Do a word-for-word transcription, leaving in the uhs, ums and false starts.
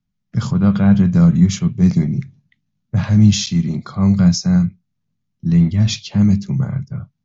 به خدا قدر داریوشو بدونی، به همین شیرین کام قسم، لنگش کمه تو مردا.